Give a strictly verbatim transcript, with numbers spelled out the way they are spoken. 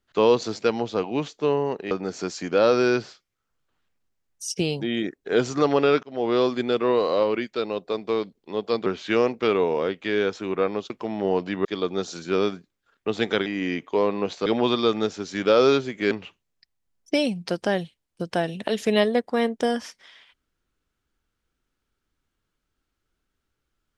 todos estemos a gusto y las necesidades. Sí, Y esa es la manera como veo el dinero ahorita, no tanto, no tanto presión, pero hay que asegurarnos como diver- que las necesidades nos encarguen y con nuestra, digamos, de las necesidades y que sí, total, total. Al final de cuentas,